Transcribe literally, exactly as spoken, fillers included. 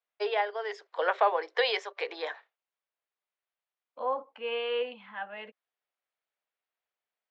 Veía algo de su color favorito y eso quería. Okey, a ver.